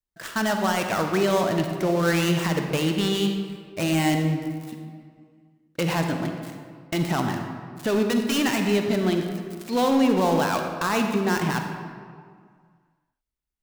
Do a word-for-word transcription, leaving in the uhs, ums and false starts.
kind of like a reel in a story had a baby and it hasn't linked until now. So we've been seeing idea pin links slowly roll out. I do not have